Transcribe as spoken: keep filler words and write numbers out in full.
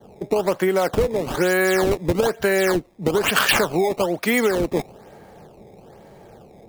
טובתילה, כן, אז באמת במשך שבועות ארוכים